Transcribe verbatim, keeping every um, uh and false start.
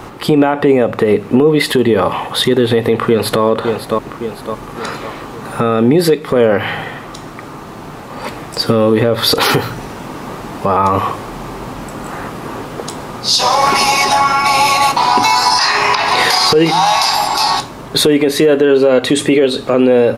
Key mapping update. Movie studio. See if there's anything pre-installed. Pre-installed. Pre-installed. Uh, music player. So we have. Wow. So you, so you can see that there's uh, two speakers on the